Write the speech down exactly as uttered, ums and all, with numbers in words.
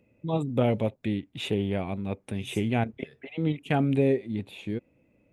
İnanılmaz berbat bir şey ya anlattığın şey. Yani be- Kesinlikle. benim ülkemde yetişiyor.